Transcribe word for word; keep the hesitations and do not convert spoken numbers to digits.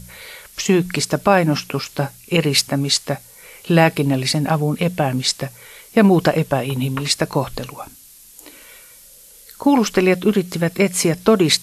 psyykkistä painostusta, eristämistä, lääkinnällisen avun epäämistä ja muuta epäinhimillistä kohtelua. Kuulustelijat yrittivät etsiä todisteita